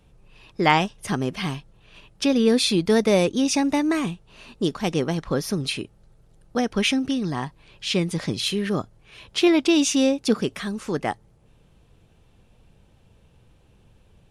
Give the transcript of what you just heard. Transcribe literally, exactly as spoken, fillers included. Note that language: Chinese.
来，草莓派，这里有许多的椰香丹麦，你快给外婆送去。外婆生病了，身子很虚弱，吃了这些就会康复的。